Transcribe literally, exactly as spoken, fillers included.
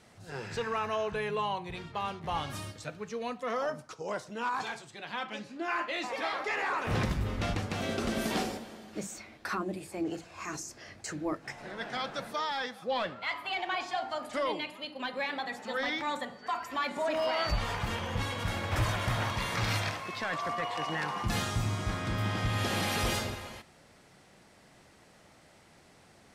Sit around all day long eating bonbons. Is that what you want for her? Of course not. That's what's gonna happen. It's not. It's not. Get out of here! This comedy thing, it has to work. I'm gonna count to five. One. That's the end of my show, folks. Two. Tune in next week when my grandmother steals three, my pearls and fucks my boyfriend. Four. We charge for pictures now.